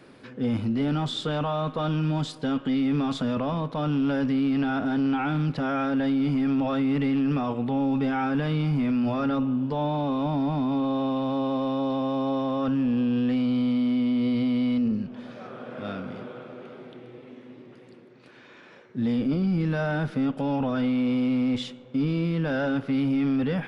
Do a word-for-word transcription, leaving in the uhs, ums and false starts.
اهدنا الصراط المستقيم صراط الذين أنعمت عليهم غير المغضوب عليهم ولا الضالين آمين. لإيلاف قريش إيلافهم رحلة